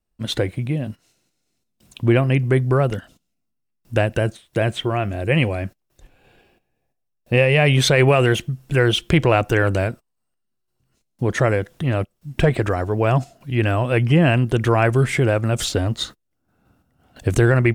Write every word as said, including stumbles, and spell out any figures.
Mistake again. We don't need Big Brother. That that's that's where I'm at. Anyway. Yeah, yeah. You say, well, there's there's people out there that will try to, you know, take a driver. Well, you know, again, the driver should have enough sense. If they're going to be